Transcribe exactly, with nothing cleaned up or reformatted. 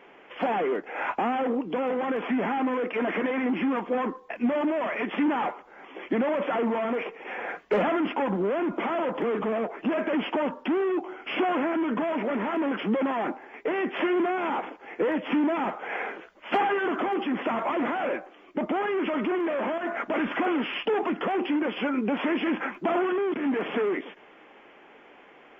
fired. I don't want to see Hammerich in a Canadiens uniform no more. It's enough. You know what's ironic? They haven't scored one power play goal, yet they scored two short-handed goals when Hammerich's been on. It's enough. It's enough. Fire the coaching staff. I've had it. The players are giving their heart, but it's because of stupid coaching decisions that we're losing this series.